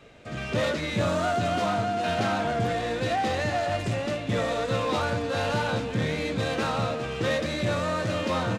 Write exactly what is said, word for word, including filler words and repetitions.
Baby, you're the one that I really miss. You're the one that I'm dreaming of. Baby, you're the one.